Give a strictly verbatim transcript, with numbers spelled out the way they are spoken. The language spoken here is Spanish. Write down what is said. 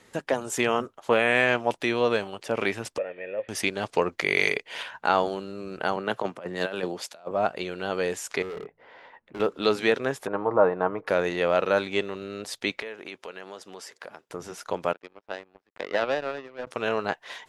Esta canción fue motivo de muchas risas para mí en la oficina porque a un, a una compañera le gustaba y una vez que lo- los viernes tenemos la dinámica de llevar a alguien un speaker y ponemos música. Entonces compartimos ahí música. Y a ver, ahora yo voy a poner una.